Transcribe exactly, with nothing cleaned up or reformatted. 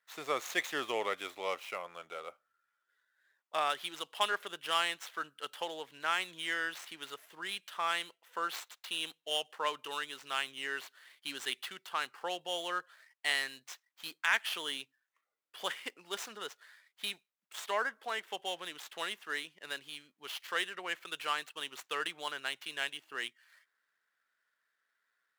Since I was six years old, I just loved Sean Landeta. Uh, he was a punter for the Giants for a total of nine years. He was a three-time first-team All-Pro during his nine years. He was a two-time Pro Bowler, and he actually played, listen to this, he started playing football when he was twenty-three, and then he was traded away from the Giants when he was thirty-one in nineteen ninety-three.